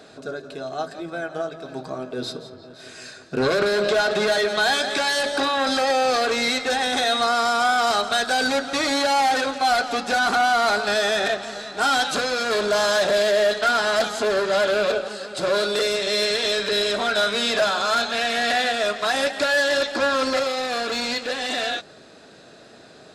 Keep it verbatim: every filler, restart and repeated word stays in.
रखिया आखिरी वैन रल के मुकान दे सो रो रो क्या दिया मैं कह को लोरी देवा मैं लुटी आई मत जहाने ना झोला है ना सुवर झोले वे हुण वीराने मैं कह को